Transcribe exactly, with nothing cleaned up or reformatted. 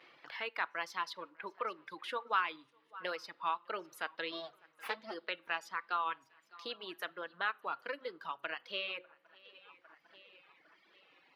ให้กับประชาชนทุกกลุ่มทุกช่วงวัยโดยเฉพาะกลุ่มสตรีซึ่งถือเป็นประชากรที่มีจำนวนมากกว่าครึ่งหนึ่งของประเทศ